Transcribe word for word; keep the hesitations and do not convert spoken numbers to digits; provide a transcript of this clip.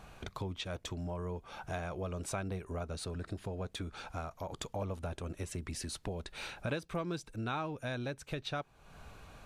coach uh, tomorrow, uh, well on Sunday rather, so looking forward to uh, to all of that on S A B C Sport. But as promised, now uh, let's catch up